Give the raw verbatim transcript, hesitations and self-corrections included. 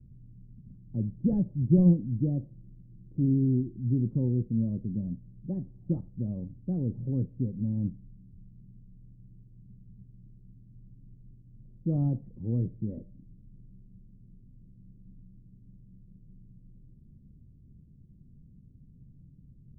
I just don't get to do the Coalition Relic again. That sucked, though. That was horseshit, man. Such horseshit.